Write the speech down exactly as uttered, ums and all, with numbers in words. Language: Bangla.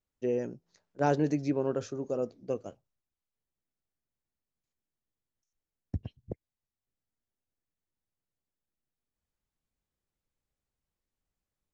যে রাজনৈতিক জীবন ওটা শুরু করা দরকার।